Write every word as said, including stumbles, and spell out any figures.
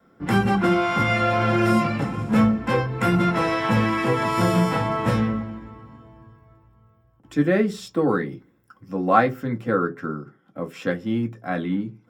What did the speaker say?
Today's story, the life and character of Shahid Ali